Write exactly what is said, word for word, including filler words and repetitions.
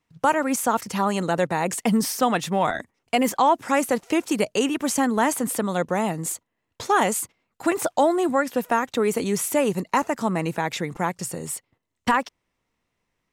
buttery soft Italian leather bags, and so much more. And is all priced at fifty to eighty percent less than similar brands. Plus, Quince only works with factories that use safe and ethical manufacturing practices. Pack